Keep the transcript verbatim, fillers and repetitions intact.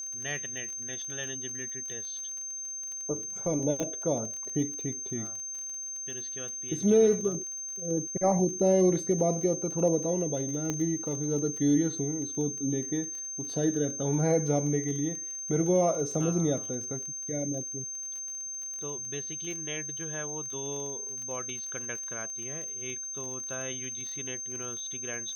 Net net national eligibility test. अच्छा net का, ठीक ठीक ठीक। हाँ, फिर उसके बाद पीएचडी इसमें करूंगा। अ, क्या होता है और इसके बाद क्या होता है, थोड़ा बताओ ना भाई, मैं भी काफी ज्यादा क्यूरियस हूँ इसको लेके, उत्साहित रहता हूँ मैं जानने के लिए। मेरे को अ, हाँ समझ हाँ नहीं हाँ। आता इसका कि क्या नेट में। तो बेसिकली नेट जो है वो दो बॉडीज कंडक्ट कराती है। एक तो होता है यूजीसी नेट, यूनिवर्सिटी ग्रांट्स